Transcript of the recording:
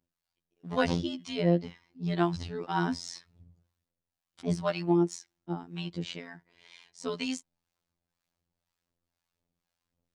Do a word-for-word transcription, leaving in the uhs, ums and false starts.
what he did, you know, through us is what he wants uh, me to share. So these